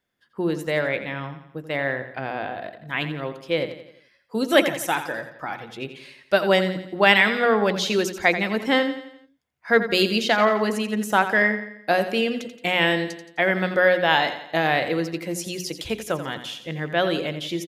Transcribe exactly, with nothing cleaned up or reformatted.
who is there right now with their uh, nine-year-old kid, who's like a soccer prodigy. But when when I remember when she was pregnant with him, her baby shower was even soccer uh, themed, and I remember that uh, it was because he used to kick so much in her belly, and she's